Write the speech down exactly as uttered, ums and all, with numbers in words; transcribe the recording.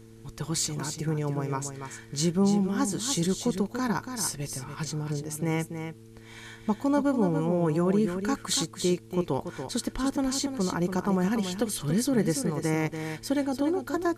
持ってほしいなというふうに思います。自分をまず知ることから全ては始まるんですね。まあ、この部分をより深く知っていくこと、そしてパートナーシップのあり方もやはり人それぞれですので、それがどの形